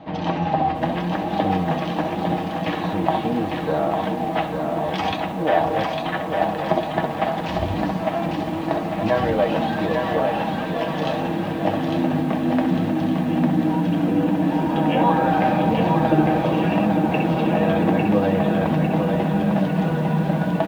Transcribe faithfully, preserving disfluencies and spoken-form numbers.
she's, uh, uh, yeah, that's, yeah, that's, memory like a steel, like